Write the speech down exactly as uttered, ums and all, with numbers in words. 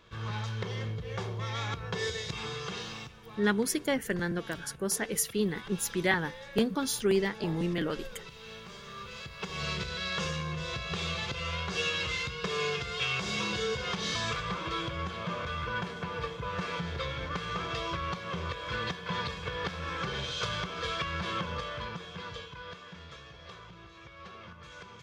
La música de Fernando Carrascosa es fina, inspirada, bien construida y muy melódica.